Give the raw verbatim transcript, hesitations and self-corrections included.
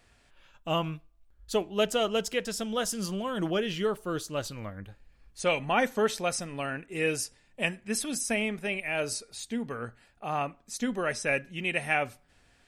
Um, so let's uh, let's get to some lessons learned. What is your first lesson learned? So my first lesson learned is, and this was the same thing as Stuber. Um, Stuber, I said, you need to have